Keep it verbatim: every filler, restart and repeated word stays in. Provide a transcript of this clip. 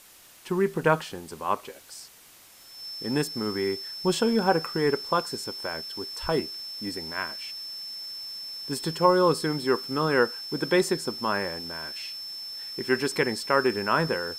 to reproductions of objects. In this movie, we'll show you how to create a Plexus effect with type using Mash. This tutorial assumes you're familiar with the basics of Maya and Mash. If you're just getting started in either,